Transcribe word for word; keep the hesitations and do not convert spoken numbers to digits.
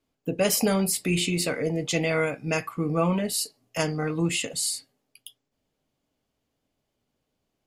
The best-known species are in the genera "Macruronus" and "Merluccius".